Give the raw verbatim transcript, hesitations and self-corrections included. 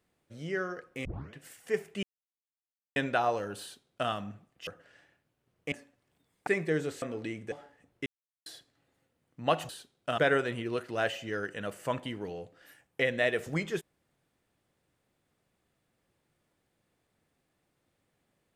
year and fifty million dollars. Um, and I think there's a son in the league that is much uh, better than he looked last year in a funky role, and that if we just